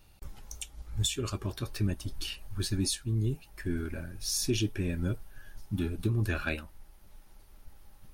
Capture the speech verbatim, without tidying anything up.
Monsieur le rapporteur thématique, vous avez souligné que la C G P M E ne demandait rien.